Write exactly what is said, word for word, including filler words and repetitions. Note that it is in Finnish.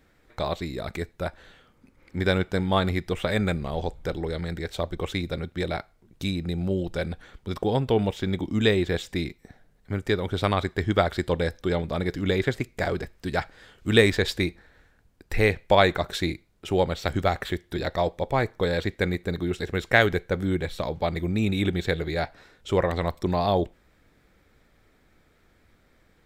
asiaakin, että mitä nyt mainihin tuossa ennen nauhoittelua, ja mietin, että saapiko siitä nyt vielä kiinni muuten, mutta kun on tuommoisia niin kuin yleisesti, en nyt tiedä, onko se sana sitten hyväksi todettuja, mutta ainakin että yleisesti käytettyjä, yleisesti te-paikaksi Suomessa hyväksyttyjä kauppapaikkoja, ja sitten niiden niin kuin just esimerkiksi käytettävyydessä on vaan niin, niin ilmiselviä, suoraan sanottuna au.